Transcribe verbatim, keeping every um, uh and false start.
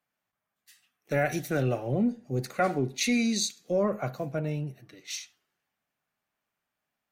They are eaten alone, with crumbled cheese, or accompanying a dish.